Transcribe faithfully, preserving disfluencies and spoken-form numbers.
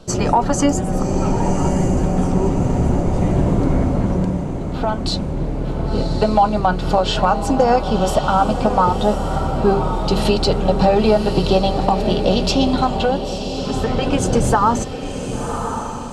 The offices. Front, the monument for Schwarzenberg. He was the army commander who defeated Napoleon at the beginning of the eighteen hundreds. It was the biggest disaster.